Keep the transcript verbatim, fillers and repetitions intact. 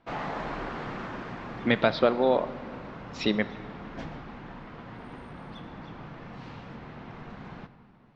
Me pasó algo, sí, me,